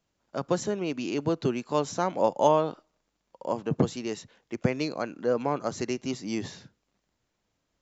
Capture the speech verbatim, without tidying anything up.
A person may be able to recall some or all of the procedures, depending on the amount of sedatives used.